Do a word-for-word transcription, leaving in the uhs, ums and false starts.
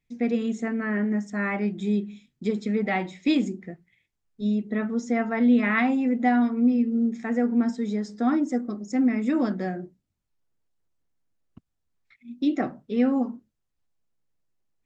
experiência na, nessa área de, de atividade física, e para você avaliar e dar, me, me fazer algumas sugestões, você, você me ajuda? Então, eu,